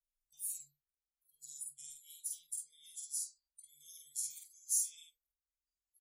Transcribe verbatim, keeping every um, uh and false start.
Nothing. Goes off about eighteen, twenty inches to another exactly the same